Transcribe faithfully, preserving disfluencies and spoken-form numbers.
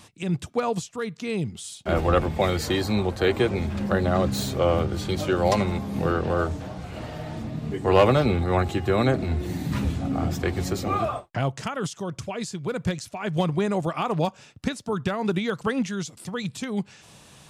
in twelve straight games. At whatever point of the season, we'll take it. And right now, it's uh, it seems to be rolling, and we're we're we're loving it, and we want to keep doing it and uh, stay consistent with it. Kyle Connor scored twice in Winnipeg's five one win over Ottawa. Pittsburgh down the New York Rangers three two.